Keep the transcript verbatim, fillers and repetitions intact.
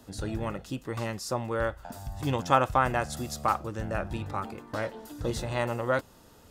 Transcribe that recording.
And so you want to keep your hand somewhere, you know, try to find that sweet spot within that V pocket, right? Place your hand on the record.